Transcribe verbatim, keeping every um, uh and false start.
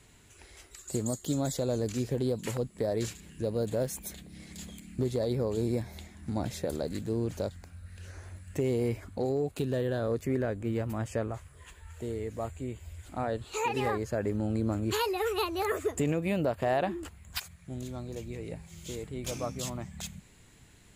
ते मक्की माशाल्लाह लगी खड़ी है, बहुत प्यारी ज़बरदस्त बिजाई हो गई है माशाल्लाह जी दूर तक। ते ओ किला जड़ा ओह च भी लग गई है माशाल्लाह। ते बाकी आज है साड़ी मूंगी मांगी तीनों की हुंदा खैर मूंगी मांगी लगी हुई है। ते ठीक है बाकी हुण